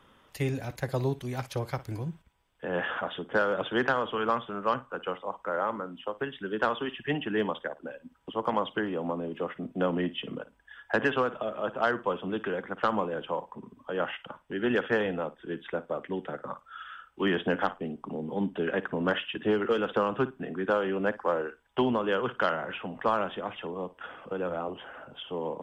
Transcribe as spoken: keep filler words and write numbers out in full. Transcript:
til at taka lot i alt av kappingen? Eh, alltså ta, alltså vi tar så i landsen runt att just åka, men så finns det vi tar så inte finns det limaskap med. Och så kan man spela om man är just no mycket, men det är så ett ett arbete som ligger ekla framåt där jag har hjärta. Vi vill ju få in att vi släpper att lotaka och just när kapping och under ekon match till öla stor tutning. Vi tar ju nekvar donaliga uppgårar som klarar sig alltså upp eller väl så